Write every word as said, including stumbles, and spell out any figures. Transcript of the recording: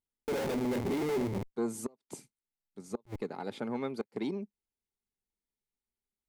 احنا مذاكرين. بالظبط، بالظبط كده، علشان هما مذاكرين.